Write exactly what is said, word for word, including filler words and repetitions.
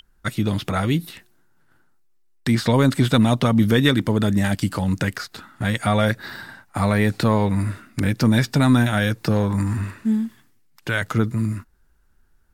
taký dom spraviť. Tí slovenskí sú tam na to, aby vedeli povedať nejaký kontext. Hej? Ale, ale je to, je to nestranné a je to... Hmm. to je akože,